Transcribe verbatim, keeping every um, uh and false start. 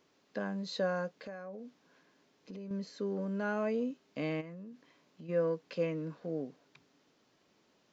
Tan Siak Kew Lim Soo Ngee and Loy Keng Foo